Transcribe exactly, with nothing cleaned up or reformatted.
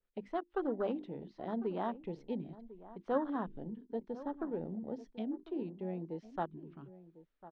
Except for the waiters and the actors in it, it so happened that the supper room was empty during this sudden rush.